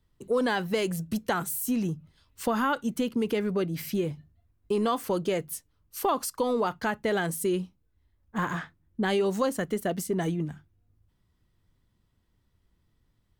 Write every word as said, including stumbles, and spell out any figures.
owner vex beat am silly for how e take make everybody fear. E no forget, fox come waka tell am say, ah ah, na your voice I take sabi say na you na.